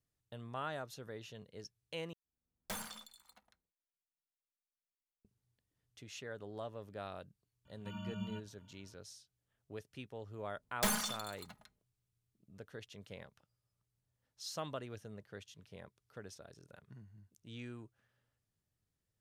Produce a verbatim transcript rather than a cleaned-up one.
And my observation is any to share the love of God and the good news of Jesus with people who are outside the Christian camp. Somebody within the Christian camp criticizes them. Mm-hmm. You